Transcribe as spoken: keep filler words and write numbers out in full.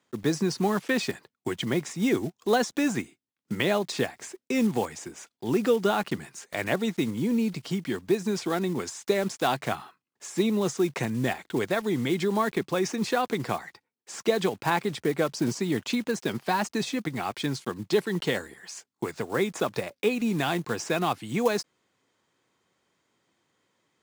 your business more efficient, which makes you less busy. Mail checks, invoices, legal documents, and everything you need to keep your business running with Stamps dot com. Seamlessly connect with every major marketplace and shopping cart. Schedule package pickups and see your cheapest and fastest shipping options from different carriers, with rates up to eighty-nine percent off U S